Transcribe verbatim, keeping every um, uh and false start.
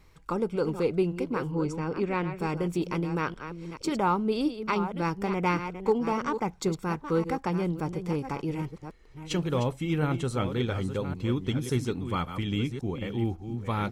có lực lượng vệ binh cách mạng Hồi giáo Iran và đơn vị an ninh mạng. Trước đó, Mỹ, Anh và Canada cũng đã áp đặt trừng phạt với các cá nhân và thực thể tại Iran. Trong khi đó, phía Iran cho rằng đây là hành động thiếu tính xây dựng và phi lý của e u và